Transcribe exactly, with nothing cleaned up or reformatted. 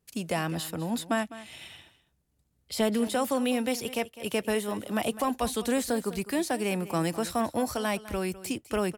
die dames van ons. Maar zij doen zoveel meer hun best. Ik heb, ik heb heus wel, maar ik kwam pas tot rust dat ik op die kunstacademie kwam. Ik was gewoon een ongelijk projectiel,